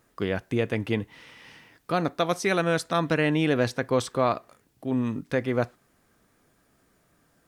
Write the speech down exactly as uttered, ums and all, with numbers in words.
Ja tietenkin kannattavat siellä myös Tampereen Ilvestä, koska kun tekivät